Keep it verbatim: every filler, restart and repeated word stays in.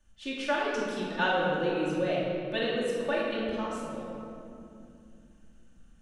She tried to keep out of the lady's way, but it was quite impossible.